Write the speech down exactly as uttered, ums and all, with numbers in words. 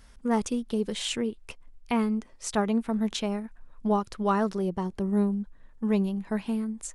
Letty gave a shriek and, starting from her chair, walked wildly about the room, wringing her hands.